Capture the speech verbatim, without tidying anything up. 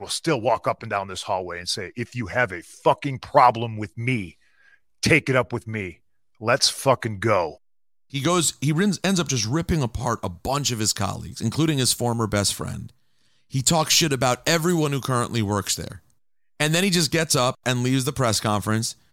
will still walk up and down this hallway and say, if you have a fucking problem with me, take it up with me. Let's fucking go. He goes, he ends up just ripping apart a bunch of his colleagues, including his former best friend. He talks shit about everyone who currently works there. And then he just gets up and leaves the press conference